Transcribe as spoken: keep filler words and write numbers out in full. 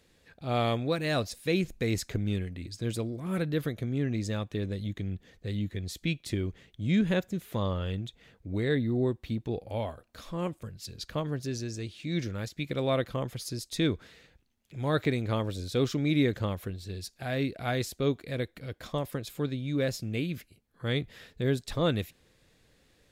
Um, what else? Faith-based communities. There's a lot of different communities out there that you can that you can speak to. You have to find where your people are. Conferences. Conferences is a huge one. I speak at a lot of conferences too. Marketing conferences, social media conferences. I, I spoke at a, a conference for the U S Navy, right? There's a ton. If